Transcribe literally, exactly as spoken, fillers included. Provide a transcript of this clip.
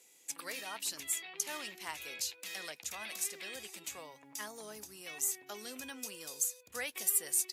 Great options: towing package, electronic stability control, alloy wheels, aluminum wheels, brake assist,